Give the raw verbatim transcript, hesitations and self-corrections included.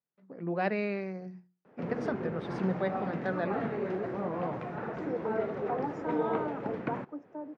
lugares interesantes. No sé si me puedes comentar de algo. Sí, eh, ¿conoces el casco histórico